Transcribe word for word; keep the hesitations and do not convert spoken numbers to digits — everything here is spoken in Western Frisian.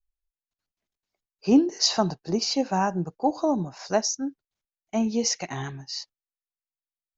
Hynders fan de polysje waarden bekûgele mei flessen en jiskeamers.